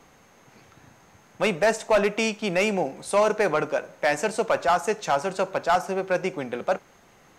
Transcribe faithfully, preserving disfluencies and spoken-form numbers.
वहीं best quality की नई मूंग सौ रुपए बढ़कर पैंसठ सौ पचास से छियासठ सौ पचास रुपए प्रति क्विंटल पर